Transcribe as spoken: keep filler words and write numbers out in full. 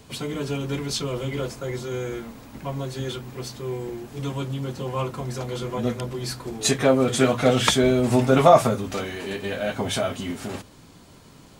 Przegrać, ale derby trzeba wygrać, także mam nadzieję, że po prostu udowodnimy to walką i zaangażowaniem no, na boisku. Ciekawe, czy okażesz się Wunderwaffe tutaj jakąś arki.